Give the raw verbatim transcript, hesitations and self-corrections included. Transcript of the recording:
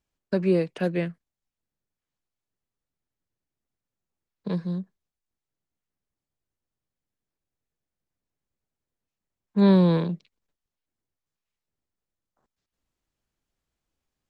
Tabii tabii. Hı hı. Hmm.